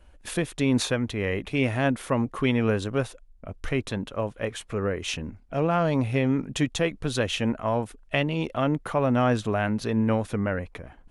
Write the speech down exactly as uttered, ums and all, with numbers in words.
fifteen seventy-eight, he had from Queen Elizabeth a patent of exploration, allowing him to take possession of any uncolonized lands in North America.